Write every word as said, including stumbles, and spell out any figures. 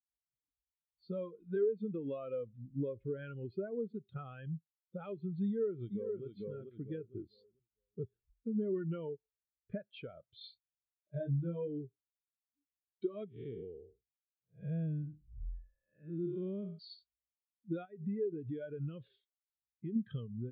So there isn't a lot of love for animals. That was a time, thousands of years ago. Years Let's ago, not forget ago, this. But then there were no pet shops and no dog bowl and, and the idea that you had enough income that